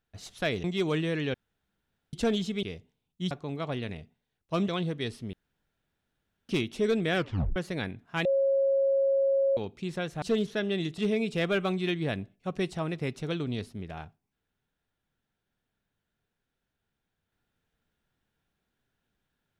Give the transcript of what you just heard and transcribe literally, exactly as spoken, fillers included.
십사일 동기 원료회를 열어 이천이십이년 이 사건과 관련해 법령을 협의했습니다. 특히 최근 매월 발생한 한일 피살 사건 이천이십삼년 일지행위 재발 방지를 위한 협회 차원의 대책을 논의했습니다.